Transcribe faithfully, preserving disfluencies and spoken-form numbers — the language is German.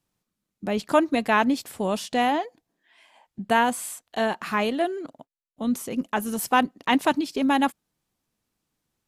weil ich konnte mir gar nicht vorstellen, dass äh, Heilen uns, also das war einfach nicht in meiner